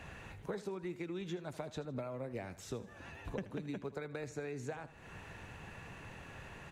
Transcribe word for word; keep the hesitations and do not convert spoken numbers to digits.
Questo vuol dire che Luigi ha una faccia da bravo ragazzo, quindi potrebbe essere esatto.